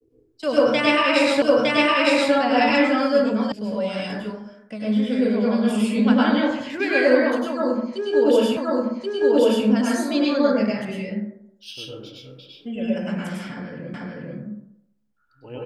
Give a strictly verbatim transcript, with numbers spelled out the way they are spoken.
就大家爱生，就大家爱生，本来爱生各种的无所谓啊，就感觉就是有一种那种循环，反正就还是为了让我这种经过循这种经过循环宿命论的感觉，是是是是，就觉得还蛮惨的，这种惨的这种。我